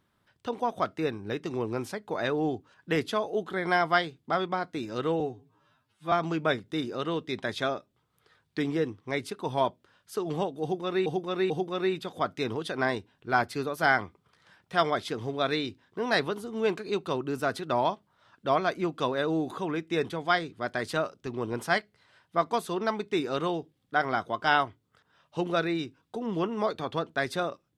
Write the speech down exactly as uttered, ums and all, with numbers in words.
thông qua khoản tiền lấy từ nguồn ngân sách của e u để cho Ukraine vay ba mươi ba tỷ euro và mười bảy tỷ euro tiền tài trợ. Tuy nhiên, ngay trước cuộc họp, sự ủng hộ của Hungary, Hungary, Hungary cho khoản tiền hỗ trợ này là chưa rõ ràng. Theo Ngoại trưởng Hungary, nước này vẫn giữ nguyên các yêu cầu đưa ra trước đó. Đó là yêu cầu e u không lấy tiền cho vay và tài trợ từ nguồn ngân sách, và con số năm mươi tỷ euro đang là quá cao. Hungary cũng muốn mọi thỏa thuận tài trợ